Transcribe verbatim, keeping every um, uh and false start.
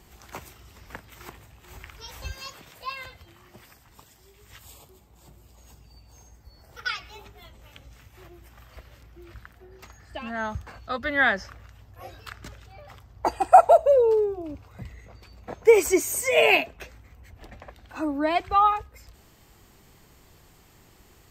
Stop. No. Open your eyes. Oh, this is sick. A red box.